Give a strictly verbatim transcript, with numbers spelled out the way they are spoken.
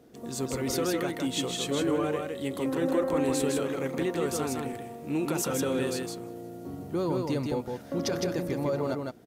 El supervisor del castillo llegó al lugar y encontró el cuerpo en el suelo repleto de sangre. Nunca se habló de eso. Luego de un tiempo, mucha gente afirmó ver una